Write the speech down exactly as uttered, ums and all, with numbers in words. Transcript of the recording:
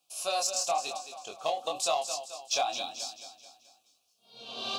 first started to call themselves Chinese.